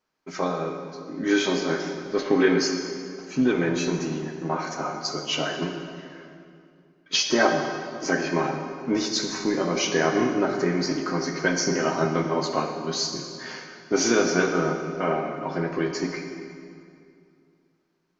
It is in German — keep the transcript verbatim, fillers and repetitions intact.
Vor wie du schon sagst, das Problem ist, viele Menschen, die Macht haben zu entscheiden, sterben, sag ich mal. Nicht zu früh, aber sterben, nachdem sie die Konsequenzen ihrer Handlung ausbaden müssten. Das ist ja dasselbe äh, auch in der Politik.